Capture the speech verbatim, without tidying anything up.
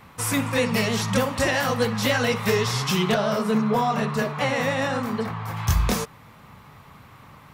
Soup finished, don't tell the jellyfish she doesn't want it to end.